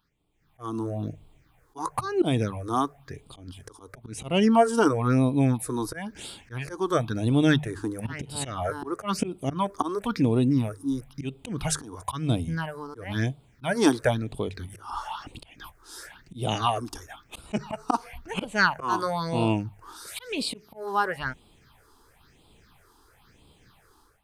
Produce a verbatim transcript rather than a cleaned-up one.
あの、わかんないだろうなって感じ。だから特にサラリーマン時代の俺の、そのね、やりたいことなんて何もないというふうに思っててさ、俺からすると、あの、あの時の俺には言っても確かにわかんないよね。なるほどね。何やりたいのとか言うと、いやー、みたいな。いやー、みたいな。なんかさ、あのー、趣味趣向はあるじゃん。